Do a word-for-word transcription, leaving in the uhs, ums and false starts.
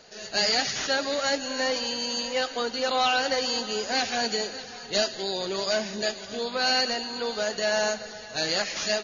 أَيَحْسَبُ أَن لَّن يَقْدِرَ عَلَيْهِ أَحَدٌ يَقُولُ أَهْلَكْتُ مَالًا لُّبَدًا أَيَحْسَبُ